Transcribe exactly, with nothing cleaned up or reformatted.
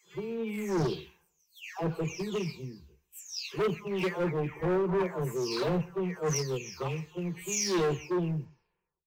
See you at the feet of Jesus, listening to every parable, every lesson, every injunction. See you as being